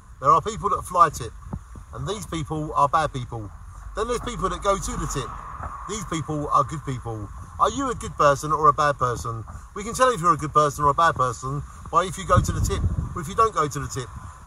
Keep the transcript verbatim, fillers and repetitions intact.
There are people that fly tip, and these people are bad people. Then there's people that go to the tip. These people are good people. Are you a good person or a bad person? We can tell if you're a good person or a bad person by if you go to the tip or if you don't go to the tip.